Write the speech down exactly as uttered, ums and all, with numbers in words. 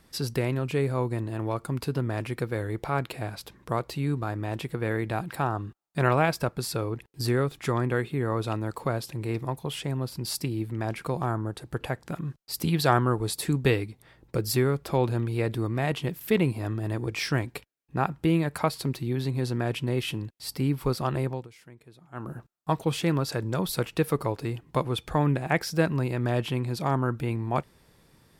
This is Daniel J. Hogan, and welcome to the Magic of Eri podcast, brought to you by magic of eri dot com. In our last episode, Zeroth joined our heroes on their quest and gave Uncle Shameless and Steve magical armor to protect them. Steve's armor was too big, but Zeroth told him he had to imagine it fitting him and it would shrink. Not being accustomed to using his imagination, Steve was unable to shrink his armor. Uncle Shameless had no such difficulty, but was prone to accidentally imagining his armor being much